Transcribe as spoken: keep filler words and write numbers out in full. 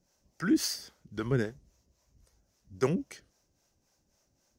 plus de monnaie. Donc,